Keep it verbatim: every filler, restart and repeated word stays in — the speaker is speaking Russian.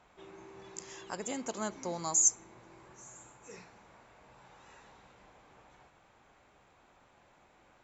а где интернет то у нас